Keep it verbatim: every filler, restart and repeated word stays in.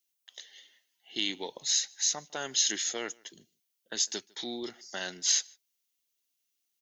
He was sometimes referred to as the poor man's